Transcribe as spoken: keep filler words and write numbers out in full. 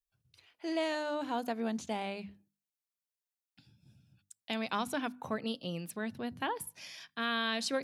Hello, how's everyone today? And we also have Courtney Ainsworth with us. Uh, she works